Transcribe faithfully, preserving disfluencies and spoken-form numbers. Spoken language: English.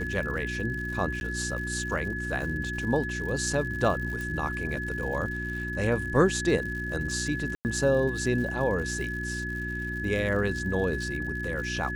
generation, conscious of strength and tumultuous, have done with knocking at the door. They have burst in and seated themselves in our seats. The air is noisy with their shouts.